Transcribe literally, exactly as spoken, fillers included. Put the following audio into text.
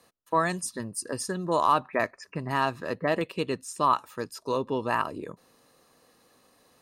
For instance, a symbol object can have a dedicated slot for its global value.